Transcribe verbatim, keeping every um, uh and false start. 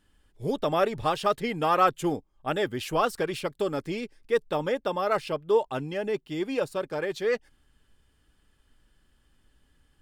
હું તમારી ભાષાથી નારાજ છું અને વિશ્વાસ કરી શકતો નથી કે તમે તમારા શબ્દો અન્યને કેવી અસર કરે છે.